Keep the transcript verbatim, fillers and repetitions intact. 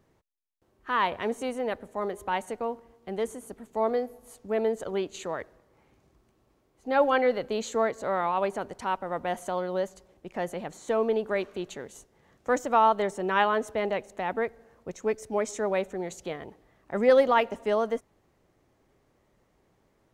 Hi, I'm Susan at Performance Bicycle, and this is the Performance Women's Elite Short. It's no wonder that these shorts are always at the top of our bestseller list because they have so many great features. First of all, there's a nylon spandex fabric which wicks moisture away from your skin. I really like the feel of this.